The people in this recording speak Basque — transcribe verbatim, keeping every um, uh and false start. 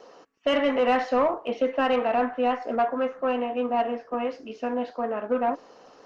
Zer den eraso, ezetzaren garrantziaz, emakumezkoen egin beharrezkoez, gizonezkoen arduraz,